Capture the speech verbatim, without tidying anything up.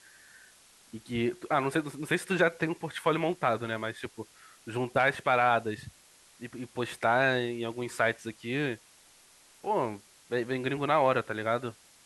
E que. Ah, não sei, não sei se tu já tem um portfólio montado, né? Mas, tipo, juntar as paradas e, e postar em alguns sites aqui. Pô, vem, vem gringo na hora, tá ligado?